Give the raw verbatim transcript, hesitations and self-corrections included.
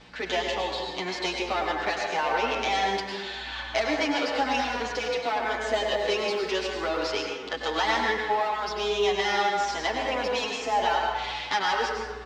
Credentialed in the State Department press gallery, and everything that was coming out of the State Department said that things were just rosy, that the land reform was being announced and everything was being set up, and I was